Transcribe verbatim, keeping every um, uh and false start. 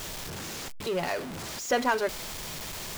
you know, sometimes we're